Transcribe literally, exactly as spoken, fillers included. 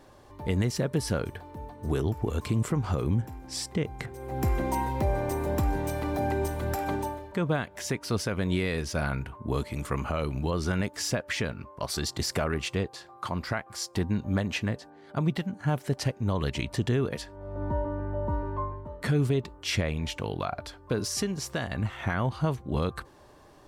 In this episode, will working from home stick? Go back six or seven years and working from home was an exception. Bosses discouraged it, contracts didn't mention it, and we didn't have the technology to do it. COVID changed all that, but since then, how have work